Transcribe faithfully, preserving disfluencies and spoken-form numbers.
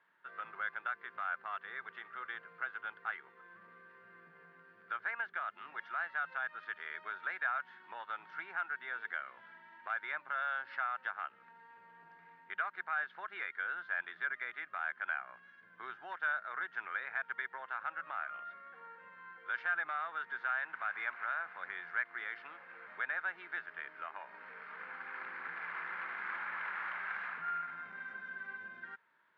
husband were conducted by a party which included President Ayub. The famous garden, which lies outside the city, was laid out more than three hundred years ago by the Emperor Shah Jahan. It occupies forty acres and is irrigated by a canal, whose water originally had to be brought one hundred miles. The Shalimar was designed by the Emperor for his recreation whenever he visited Lahore.